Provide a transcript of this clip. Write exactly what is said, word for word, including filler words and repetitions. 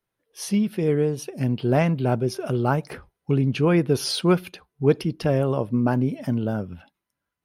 Seafarers and landlubbers alike will enjoy this swift, witty tale of money and love.